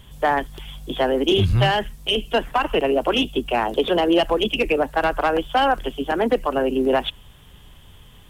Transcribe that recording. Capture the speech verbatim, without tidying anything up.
y saavedristas. Uh-huh. Esto es parte de la vida política, es una vida política que va a estar atravesada precisamente por la deliberación